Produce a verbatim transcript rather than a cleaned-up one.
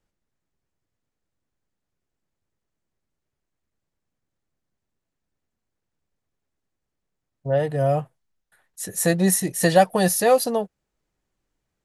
Legal. Você disse, você já conheceu ou você não?